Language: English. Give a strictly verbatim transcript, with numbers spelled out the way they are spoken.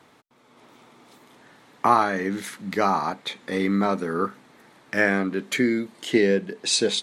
I've got a mother and two kid sisters.